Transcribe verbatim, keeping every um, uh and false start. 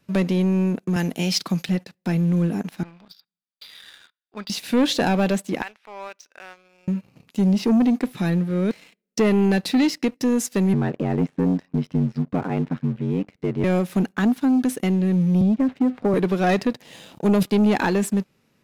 bei denen man echt komplett bei Null anfangen muss. Und ich fürchte aber, dass die Antwort ähm, dir nicht unbedingt gefallen wird. Denn natürlich gibt es, wenn wir mal ehrlich sind, nicht den super einfachen Weg, der dir von Anfang bis Ende mega viel Freude bereitet und auf dem dir alles mit